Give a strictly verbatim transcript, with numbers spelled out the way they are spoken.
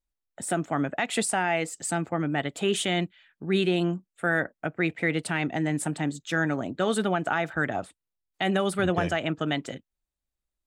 some form of exercise, some form of meditation, reading for a brief period of time, and then sometimes journaling. Those are the ones I've heard of. And those were the okay. ones I implemented.